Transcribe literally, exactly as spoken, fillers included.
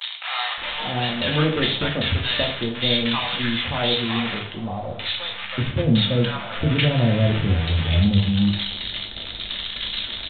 Um, a little bit different perspective than the part of the university model. It's been, so, to get on my right here,